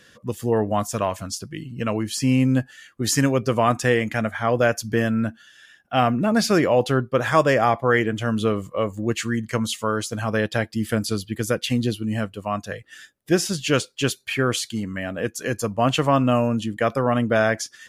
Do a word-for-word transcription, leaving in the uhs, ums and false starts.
LaFleur wants that offense to be. You know, we've seen we've seen it with Devontae and kind of how that's been um, not necessarily altered, but how they operate in terms of of which read comes first and how they attack defenses, because that changes when you have Devontae. This is just just pure scheme, man. It's it's a bunch of unknowns. You've got the running backs.